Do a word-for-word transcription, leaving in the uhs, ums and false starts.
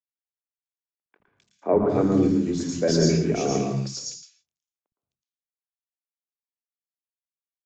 How come you speak Spanish, he asks.